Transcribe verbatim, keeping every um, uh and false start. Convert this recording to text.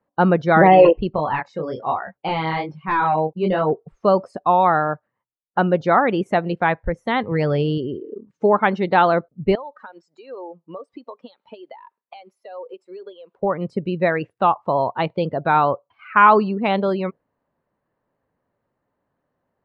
a majority right. of people actually are, and how, you know, folks are a majority, seventy-five percent really, four hundred dollars bill comes due. Most people can't pay that. And so it's really important to be very thoughtful, I think, about how you handle your